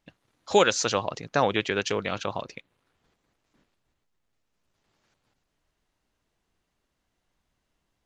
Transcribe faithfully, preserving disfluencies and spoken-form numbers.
或者四首好听，但我就觉得只有两首好听。